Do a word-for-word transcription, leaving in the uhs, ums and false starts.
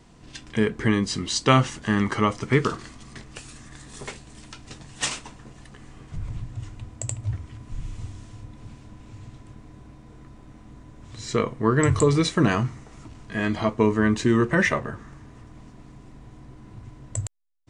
it printed some stuff and cut off the paper. So we're going to close this for now and hop over into Repair Shopper.